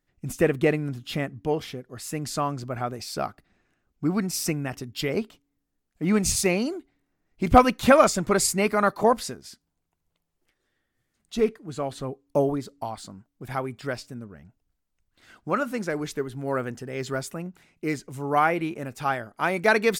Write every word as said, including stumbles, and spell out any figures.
instead of getting them to chant bullshit or sing songs about how they suck. We wouldn't sing that to Jake. Are you insane? He'd probably kill us and put a snake on our corpses. Jake was also always awesome with how he dressed in the ring. One of the things I wish there was more of in today's wrestling is variety in attire. I got to give